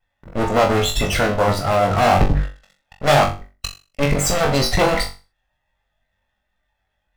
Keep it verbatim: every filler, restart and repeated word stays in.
with levers to turn those on and off. Now, you can see on these tanks,